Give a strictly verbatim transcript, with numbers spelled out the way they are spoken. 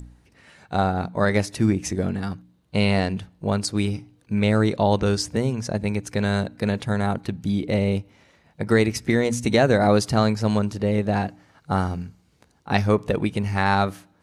uh, or I guess two weeks ago now. And once we marry all those things, I think it's gonna gonna turn out to be a a great experience together. I was telling someone today that um, I hope that we can have